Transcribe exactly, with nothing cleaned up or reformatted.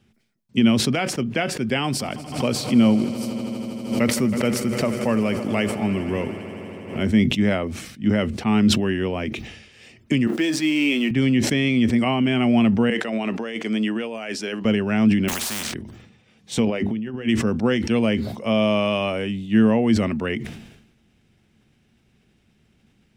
You know, so that's the that's the downside. Plus, you know, that's the that's the tough part of like life on the road. I think you have you have times where you're like, when you're busy and you're doing your thing and you think, oh man, I want to break, I want to break, and then you realize that everybody around you never sees you. So like when you're ready for a break, they're like, uh, you're always on a break.